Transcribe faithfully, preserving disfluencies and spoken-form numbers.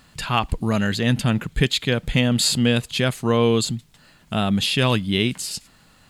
top runners: Anton Krupicka, Pam Smith, Jeff Rose, uh, Michelle Yates,